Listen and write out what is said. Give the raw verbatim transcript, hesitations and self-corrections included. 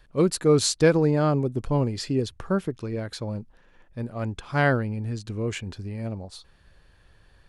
Oates goes steadily on with the ponies. He is perfectly excellent and untiring in his devotion to the animals.